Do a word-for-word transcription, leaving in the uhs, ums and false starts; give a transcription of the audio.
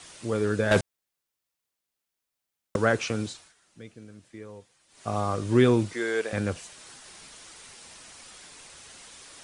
whether that's directions, making them feel uh, real good and